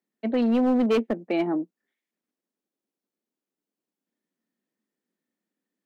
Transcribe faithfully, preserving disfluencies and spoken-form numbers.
तो ये मूवी देख सकते हैं हम।